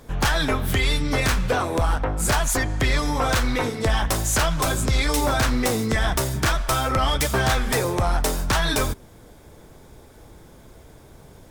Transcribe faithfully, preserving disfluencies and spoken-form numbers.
А любви не дала, зацепила меня, соблазнила меня, до порога довела.